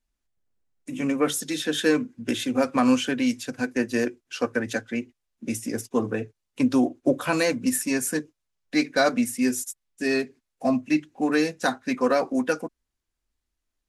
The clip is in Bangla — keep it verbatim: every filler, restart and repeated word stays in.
ইউনিভার্সিটি শেষে বেশিরভাগ মানুষেরই ইচ্ছে থাকে যে সরকারি চাকরি বিসিএস করবে, কিন্তু ওখানে বিসিএস এর টেকা বিসিএস কমপ্লিট করে চাকরি করা ওটা